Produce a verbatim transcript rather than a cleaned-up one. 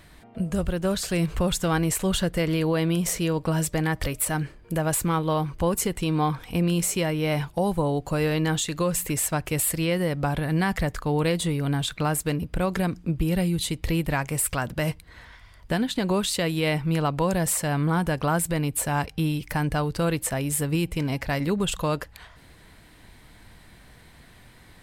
Dobrodošli poštovani slušatelji u emisiju Glazbena trica. Da vas malo podsjetimo, emisija je ovo u kojoj naši gosti svake srijede bar nakratko uređuju naš glazbeni program birajući tri drage skladbe. Današnja gošća je Mila Boras, mlada glazbenica i kantautorica iz Vitine kraj Ljubuškog.